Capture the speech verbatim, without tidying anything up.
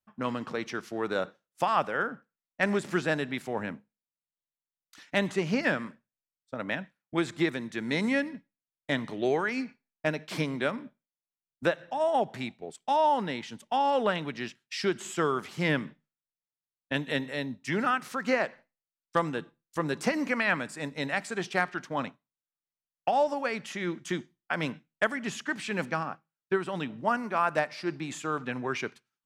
nomenclature for the Father, and was presented before him. And to him, Son of Man, was given dominion and glory and a kingdom that all peoples, all nations, all languages should serve him. And, and, and do not forget, from the, from the Ten Commandments in, in Exodus chapter twenty, all the way to, to, I mean, every description of God, there is only one God that should be served and worshiped.